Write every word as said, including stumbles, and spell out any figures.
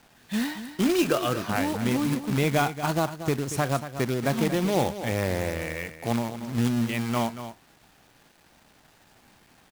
意味がある、はい、目, 目が上がってる下がってるだけでも、えー、この人間の